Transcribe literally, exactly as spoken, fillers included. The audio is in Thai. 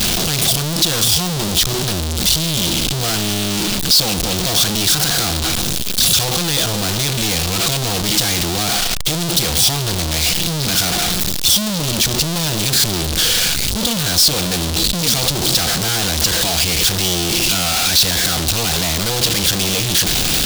ค้นเจอข้อมูลชุดหนึ่งที่มันส่งผลต่อคดีฆาตกรรมเขาก็เลยเอามาเรียบเรียงแล้วก็มาวิจัยดูว่าที่มันเกี่ยวข้องกันยังไงนะครับข้อมูลชุดที่ว่านี้ก็คือผู้ต้องหาส่วนหนึ่งที่เขาถูกจับได้หลังจากก่อเหตุคดีอาชญากรรมทั้งหลายแหล่ไม่ว่าจะเป็นคดีเล็กหรือ